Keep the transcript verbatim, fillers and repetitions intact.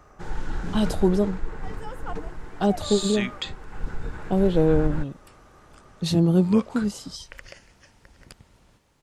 Ah, trop bien. Ah, trop bien. Suit. Ah ouais, je- j'aimerais beaucoup aussi.